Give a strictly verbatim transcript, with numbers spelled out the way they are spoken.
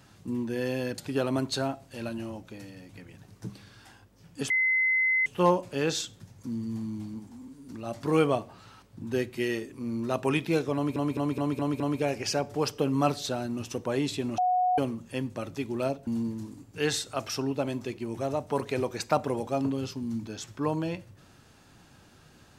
de Castilla-La Mancha el año que, que viene. Esto es mmm, la prueba de que mmm, la política económica, económica, económica, económica que se ha puesto en marcha en nuestro país y en nuestra región en particular mmm, es absolutamente equivocada, porque lo que está provocando es un desplome